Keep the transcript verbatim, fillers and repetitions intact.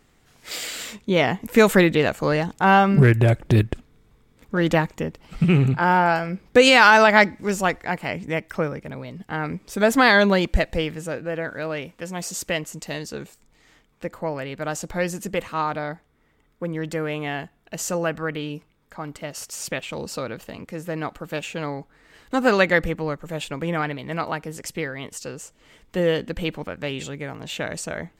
Yeah, feel free to do that, Fulia. Um, redacted. Redacted. um, but yeah, I like. I was like, okay, they're clearly going to win. Um, so that's my only pet peeve is that they don't really. There's no suspense in terms of the quality, but I suppose it's a bit harder when you're doing a, a celebrity contest special sort of thing because they're not professional. Not that Lego people are professional, but you know what I mean. They're not like as experienced as the the people that they usually get on the show. So